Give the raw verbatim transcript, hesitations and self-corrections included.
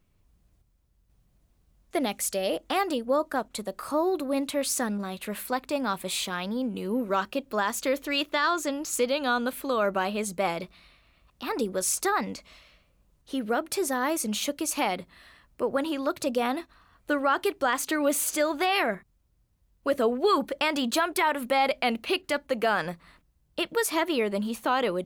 The next day, Andy woke up to the cold winter sunlight reflecting off a shiny new Rocket Blaster three thousand sitting on the floor by his bed. Andy was stunned. He rubbed his eyes and shook his head, but when he looked again, the Rocket Blaster was still there. With a whoop, Andy jumped out of bed and picked up the gun. It was heavier than he thought it would